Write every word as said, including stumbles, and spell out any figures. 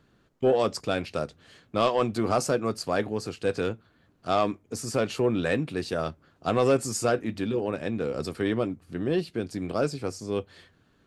Vorortskleinstadt. Na, und du hast halt nur zwei große Städte. Ähm, es ist halt schon ländlicher. Andererseits ist es halt Idylle ohne Ende. Also für jemanden wie mich, ich bin siebenunddreißig, weißt du so,